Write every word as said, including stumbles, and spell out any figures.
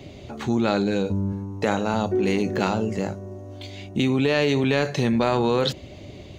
फूल आलं त्याला आपले गाल द्या. इवल्या इवल्या थेंबावर